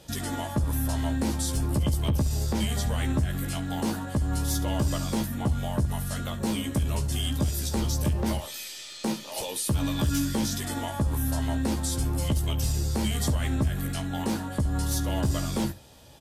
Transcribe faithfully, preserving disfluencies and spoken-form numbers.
Digging my heart from my roots and roots, my people bleeds right back in the arm. I'm scarred, but I left my mark. My friend got clean, then no deed. Life is just that dark. Clothes smelling like trees, digging my heart from my roots and roots, my people bleeds right back in the arm. I'm scarred, but I left